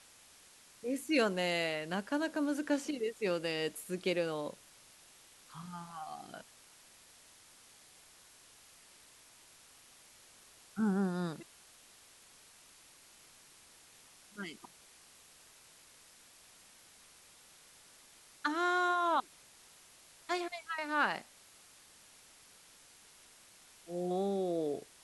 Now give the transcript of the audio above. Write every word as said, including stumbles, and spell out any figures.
ですよね。なかなか難しいですよね、続けるの。はあ。うんうんうん。はい。ああ。はいはいはいはい。おお。